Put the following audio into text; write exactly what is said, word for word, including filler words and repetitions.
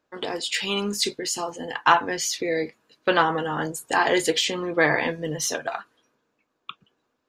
As training supercells and atmospheric phenomena that is extremely rare in Minnesota.